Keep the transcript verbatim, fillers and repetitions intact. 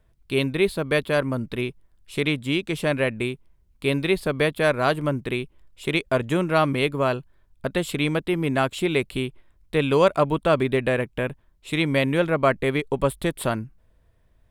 ਕੇਂਦਰੀ ਸੱਭਿਆਚਾਰ ਮੰਤਰੀ ਸ਼੍ਰੀ ਜੀ. ਕਿਸ਼ਨ ਰੈੱਡੀ, ਕੇਂਦਰੀ ਸੱਭਿਆਚਾਰ ਰਾਜ ਮੰਤਰੀ ਸ਼੍ਰੀ ਅਰਜੁਨ ਰਾਮ ਮੇਘਵਾਲ ਅਤੇ ਸ਼੍ਰੀਮਤੀ ਮੀਨਾਕਸ਼ੀ ਲੇਖੀ ਤੇ ਲੋਅਰ ਅਬੂ ਧਾਬੀ ਦੇ ਡਾਇਰੈਕਟਰ ਸ਼੍ਰੀ ਮੈਨੂਅਲ ਰਬਾਟੇ ਵੀ ਉਪਸਥਿਤ ਸਨ।